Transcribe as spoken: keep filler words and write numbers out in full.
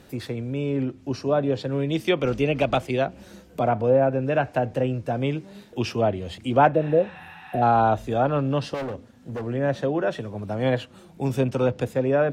dieciséis mil usuarios en un inicio, pero tiene capacidad para poder atender hasta treinta mil usuarios. Y va a atender a ciudadanos no solo de Bolivia Segura, sino como también es un centro de especialidades